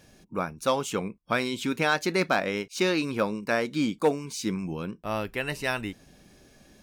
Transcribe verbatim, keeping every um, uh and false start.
阮昭雄，欢迎收听这礼拜的小英雄台语讲新闻。呃，今日是哪里？